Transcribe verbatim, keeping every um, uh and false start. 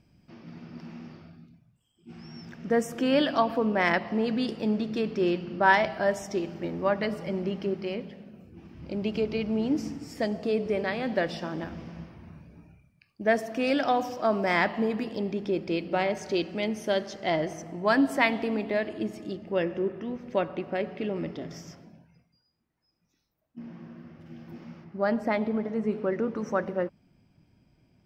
The scale of a map may be indicated by a statement. What is indicated? Indicated means संकेत देना या दर्शाना. The scale of a map may be indicated by a statement such as one centimeter is equal to two hundred forty-five kilometers. one centimeter is equal to two hundred forty-five.